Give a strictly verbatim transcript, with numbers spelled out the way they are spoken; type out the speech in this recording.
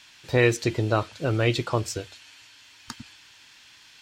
prepares to conduct a major concert.